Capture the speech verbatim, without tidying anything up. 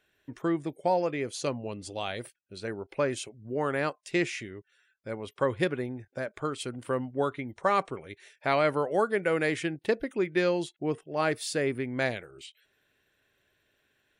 improve the quality of someone's life as they replace worn-out tissue that was prohibiting that person from working properly. However, organ donation typically deals with life-saving matters.